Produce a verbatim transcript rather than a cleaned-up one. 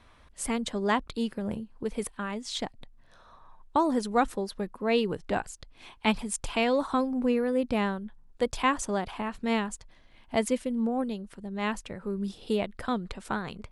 Sancho lapped eagerly, with his eyes shut. All his ruffles were grey with dust, and his tail hung wearily down, the tassel at half-mast, as if in mourning for the master whom he had come to find.